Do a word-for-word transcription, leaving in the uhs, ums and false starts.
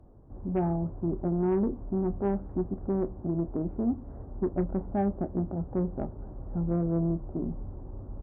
While he acknowledged Singapore's physical limitations, he emphasized the importance of sovereignty.